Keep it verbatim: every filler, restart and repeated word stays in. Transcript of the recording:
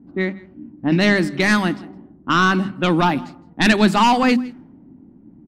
And there is Gallant on the right. And it was always